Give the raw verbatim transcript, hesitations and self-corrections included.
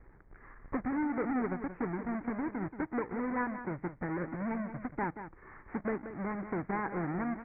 Cục Thú y Bộ Nông nghiệp và Phát triển Nông thôn cho biết là tốc độ lây lan của dịch tả lợn nhanh và phức tạp. Dịch bệnh đang xảy ra ở năm